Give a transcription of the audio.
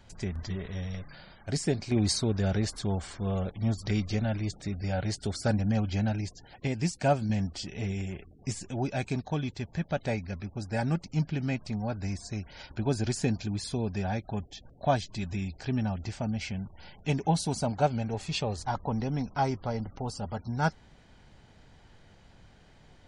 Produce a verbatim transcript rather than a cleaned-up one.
Uh, recently, we saw the arrest of uh, Newsday journalists, the arrest of Sunday Mail journalists. Uh, this government, uh, is, we, I can call it a paper tiger because they are not implementing what they say. Because recently we saw the High Court quashed the criminal defamation, and also some government officials are condemning I P A and POSA, but not